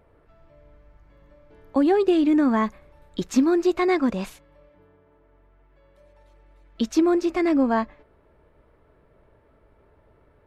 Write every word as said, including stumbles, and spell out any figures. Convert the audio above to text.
泳いでいるのは一文字タナゴです。一文字タナゴは